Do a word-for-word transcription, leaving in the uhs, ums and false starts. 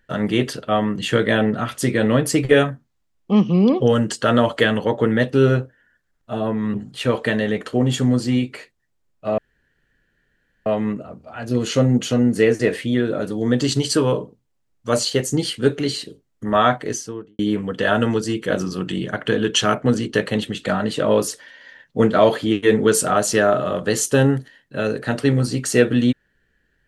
angeht. Ähm, ich höre gern achtziger, neunziger Mhm. und dann auch gern Rock und Metal. Ähm, ich höre auch gerne elektronische Musik. Ähm, also schon, schon sehr, sehr viel. Also womit ich nicht so, was ich jetzt nicht wirklich mag, ist so die moderne Musik, also so die aktuelle Chartmusik, da kenne ich mich gar nicht aus. Und auch hier in den U S A ist ja äh, Western, äh, Country-Musik sehr beliebt.